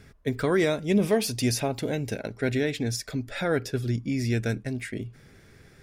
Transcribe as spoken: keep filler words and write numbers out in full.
In Korea, university is hard to enter and graduation is comparatively easier than entry.